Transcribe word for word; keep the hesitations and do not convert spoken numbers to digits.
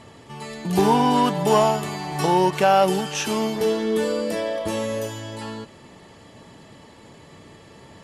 Bout de bois, beau caoutchouc.